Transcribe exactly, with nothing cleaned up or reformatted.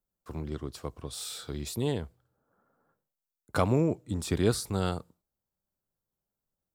формулировать вопрос яснее. Кому интересно